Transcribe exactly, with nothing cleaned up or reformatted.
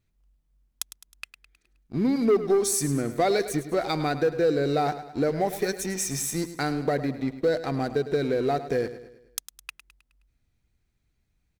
Nu nogo si me valeti ƒe amadede le la le mɔfiati si si aŋgbaɖiɖi ƒe amadede le la te.